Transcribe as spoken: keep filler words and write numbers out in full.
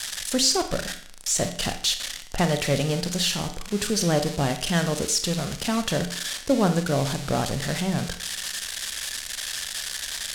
"For supper," said Ketch, penetrating into the shop, which was lighted by a candle that stood on the counter, the one the girl had brought in her hand.